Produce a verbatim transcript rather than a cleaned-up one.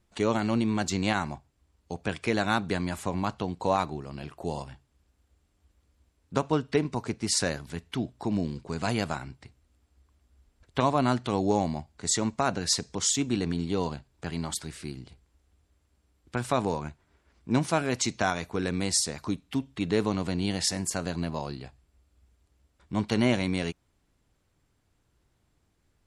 che ora non immaginiamo, o perché la rabbia mi ha formato un coagulo nel cuore. Dopo il tempo che ti serve, tu comunque vai avanti. Trova un altro uomo che sia un padre, se possibile, migliore per i nostri figli. Per favore, non far recitare quelle messe a cui tutti devono venire senza averne voglia. Non tenere i miei